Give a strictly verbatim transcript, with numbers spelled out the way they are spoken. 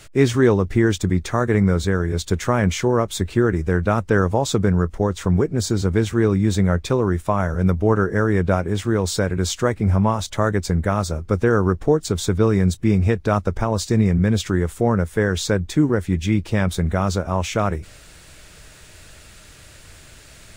Israel appears to be targeting those areas to try and shore up security there. There have also been reports from witnesses of Israel using artillery fire in the border area. Israel said it is striking Hamas targets in Gaza, but there are reports of civilians being hit. The Palestinian Ministry of Foreign Affairs said two refugee camps in Gaza al-Shadi